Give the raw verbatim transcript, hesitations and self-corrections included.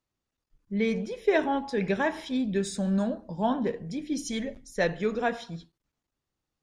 Les différentes graphies de son nom rendent difficile sa biographie.